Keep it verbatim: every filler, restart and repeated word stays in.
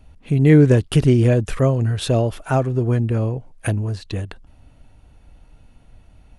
He knew that Kitty had thrown herself out of the window and was dead.